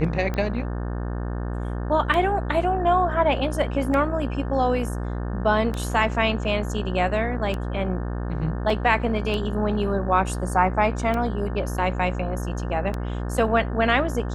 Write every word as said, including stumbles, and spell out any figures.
impact on you? Well, I don't I don't know how to answer that, because normally people always bunch sci-fi and fantasy together, like and mm-hmm. like back in the day, even when you would watch the Sci-Fi Channel, you would get sci-fi fantasy together. So when when I was a